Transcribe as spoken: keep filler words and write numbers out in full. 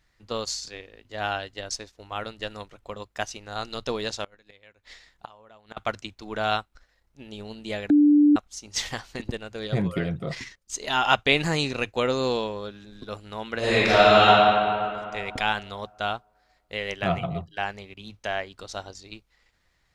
Dos eh, ya, ya se esfumaron, ya no recuerdo casi nada. No te voy a saber leer ahora una partitura ni un diagrama. Sinceramente no te voy a poder. Entiendo. Sí, a- apenas y recuerdo los nombres de cada, este, de cada nota, eh, de la, ne- Ajá. la negrita y cosas así.